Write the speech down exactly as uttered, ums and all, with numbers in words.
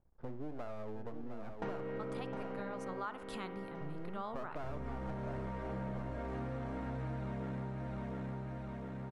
I'll take the girls a lot of candy and make it all right.